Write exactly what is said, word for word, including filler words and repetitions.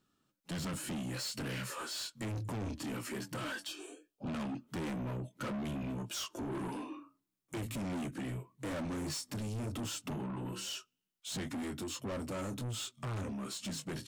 Desafie as trevas, encontre a verdade. Não tema o caminho obscuro. Equilíbrio é a maestria dos tolos. Segredos guardados, armas desperdiçadas.